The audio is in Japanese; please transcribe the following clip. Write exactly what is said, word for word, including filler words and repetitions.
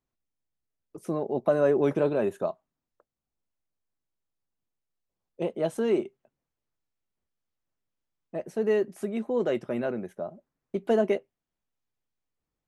そのお金はおいくらぐらいですか？え、安い。え、それで継ぎ放題とかになるんですか？いっぱいだけ？